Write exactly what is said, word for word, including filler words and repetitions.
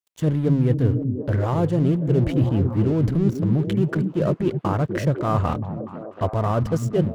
आश्चर्यं यत् राजनेतृभिः विरोधं सम्मुखीकृत्य अपि आरक्षकाः अपराधस्य